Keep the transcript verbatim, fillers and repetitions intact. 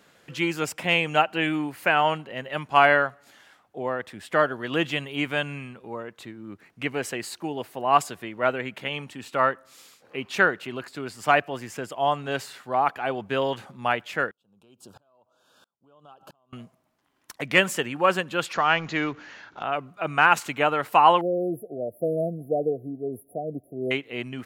Jesus came not to found an empire or to start a religion even, or to give us a school of philosophy. Rather, he came to start a church. He looks to his disciples, he says, "On this rock I will build my church, and the gates of hell will not come against it." He wasn't just trying to uh, amass together followers or fans. Rather, he was trying to create a new